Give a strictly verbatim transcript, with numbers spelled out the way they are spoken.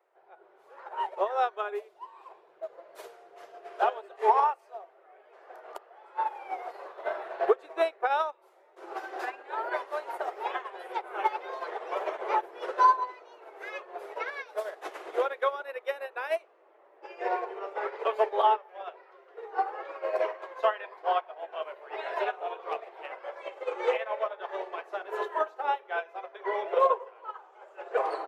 Hold on, buddy. That was awesome. What'd you think, pal? I know we're going so fast. Come here. You want to go on it again at night? It was a lot of fun. Sorry I didn't vlog the whole moment for you guys. I didn't want to drop the camera. And I wanted to hold my son. It's his first time, guys, on a big roller coaster.